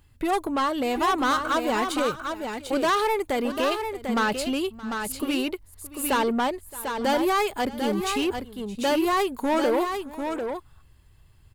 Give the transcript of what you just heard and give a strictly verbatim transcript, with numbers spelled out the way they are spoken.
ઉપયોગમાં લેવામાં આવ્યા છે. ઉદાહરણ તરીકે, માછલી, સ્ક્વિડ, સાલ્મન, દરિયાઈ અર્કિન છીપ, દરિયાઈ ઘોડો,